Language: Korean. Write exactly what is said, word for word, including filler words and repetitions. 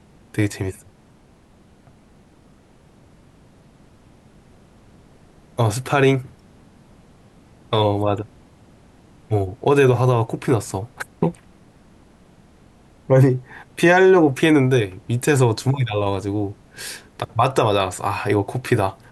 되게 재밌어. 어, 스파링? 어, 맞아. 어, 어제도 하다가 코피 났어. 아니, 피하려고 피했는데 밑에서 주먹이 날라와가지고 딱 맞자마자 알았어. 아, 이거 코피다.